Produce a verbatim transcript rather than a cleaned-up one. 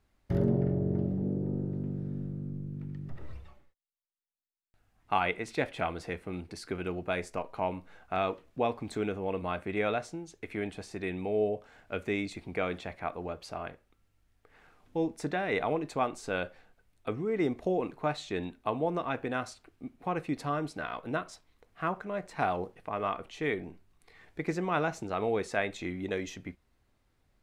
Hi, it's Jeff Chalmers here from discover double bass dot com. Uh, welcome to another one of my video lessons. If you're interested in more of these, you can go and check out the website. Well, today I wanted to answer a really important question, and one that I've been asked quite a few times now, and that's how can I tell if I'm out of tune? Because in my lessons I'm always saying to you, you know, you should be